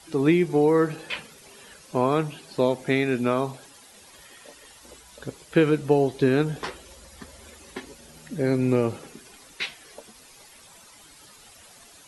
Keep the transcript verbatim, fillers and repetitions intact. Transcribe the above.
the lee board on. It's all painted now. Got the pivot bolt in. And the